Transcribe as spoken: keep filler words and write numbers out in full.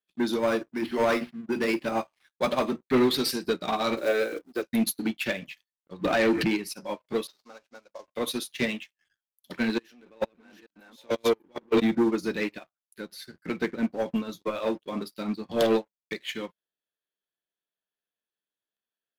visualize, visualize the data, what are the processes that are uh, that needs to be changed. Because the I O T is about process management, about process change, organization development. So what will you do with the data? That's critically important as well to understand the whole picture.